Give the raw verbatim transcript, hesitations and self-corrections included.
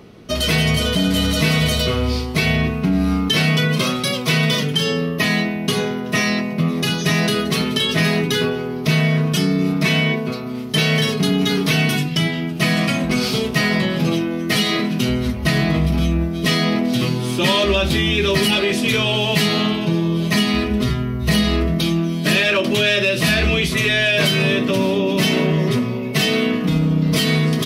Solo ha sido una visión, pero puede ser muy cierto.